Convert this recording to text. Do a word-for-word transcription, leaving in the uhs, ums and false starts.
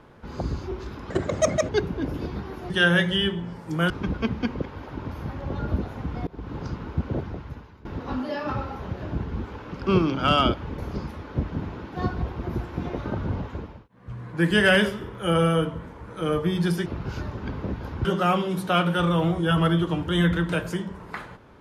क्या है कि मैं हम्म हाँ देखिए गाइस, अभी जैसे जो काम स्टार्ट कर रहा हूँ या हमारी जो कंपनी है ट्रिप टैक्सी,